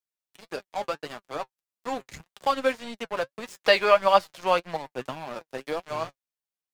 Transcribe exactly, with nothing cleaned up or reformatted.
vide en bataille empereur. Donc, trois nouvelles unités pour la quiz. Tiger Murat, c'est toujours avec moi en fait. Hein. Tiger Murat.